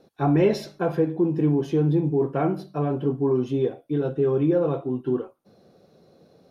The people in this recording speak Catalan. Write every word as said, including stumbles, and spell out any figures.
A més ha fet contribucions importants a l'antropologia i la teoria de la cultura.